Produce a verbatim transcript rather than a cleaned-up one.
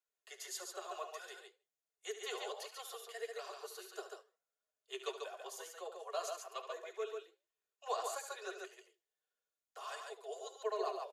କିଛି ସପ୍ତାହ ମଧ୍ୟରେ ଏତେ ଅଧିକ ସଂଖ୍ୟାରେ ଗ୍ରାହକ ସହିତ ଏକ ବ୍ୟାବସାୟିକ ଭଡ଼ା ସ୍ଥାନ ପାଇବି ବୋଲି ମୁଁ ଆଶା କରିନଥିଲି। ତାହା ଏକ ବହୁତ ବଡ଼ ଲାଭ।